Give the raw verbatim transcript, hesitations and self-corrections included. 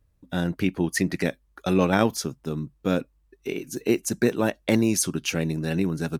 and people seem to get a lot out of them. But it's it's a bit like any sort of training that anyone's ever